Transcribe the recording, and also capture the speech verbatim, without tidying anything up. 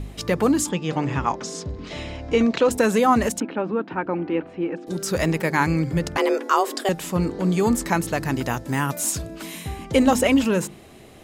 der Bundesregierung heraus. In Klosterseeon ist die Klausurtagung der C S U zu Ende gegangen mit einem Auftritt von Unionskanzlerkandidat Merz. In Los Angeles